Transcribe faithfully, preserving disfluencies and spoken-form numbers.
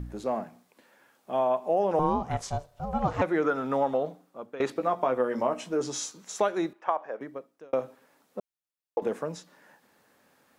design. Uh, all in all, it's a little heavier than a normal uh, base, but not by very much. There's a slightly top heavy, but uh, a difference.